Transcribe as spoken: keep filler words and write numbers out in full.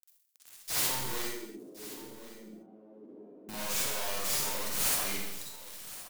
martial arts or fight